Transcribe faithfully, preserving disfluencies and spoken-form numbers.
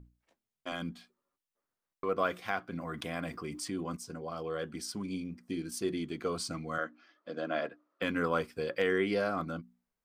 and it would like happen organically too once in a while, where I'd be swinging through the city to go somewhere, and then I'd enter like the area on the